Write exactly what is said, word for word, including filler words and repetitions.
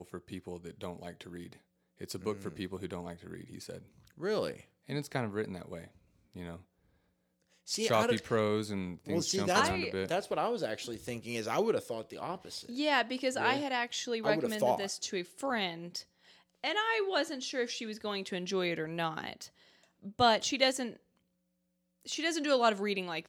for people that don't like to read. It's a book mm. for people who don't like to read, he said. Really? And it's kind of written that way, you know. See, choppy did, prose and things well, see, jump around a bit. That's what I was actually thinking is I would have thought the opposite. Yeah, because really? I had actually recommended this to a friend, and I wasn't sure if she was going to enjoy it or not. But she doesn't she doesn't do a lot of reading like